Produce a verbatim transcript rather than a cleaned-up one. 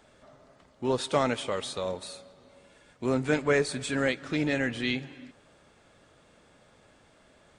We'll astonish ourselves. We'll invent ways to generate clean energy.